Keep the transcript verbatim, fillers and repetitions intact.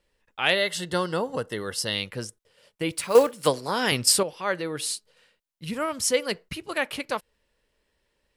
I actually don't know what they were saying because they towed the line so hard. They were, you know what I'm saying? Like, people got kicked off.